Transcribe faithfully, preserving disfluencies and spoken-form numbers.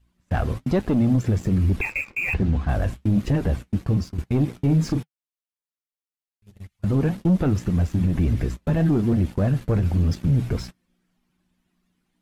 Ya tenemos las semillitas remojadas, hinchadas y con su gel en su licuadora junto a los demás ingredientes para luego licuar por algunos minutos.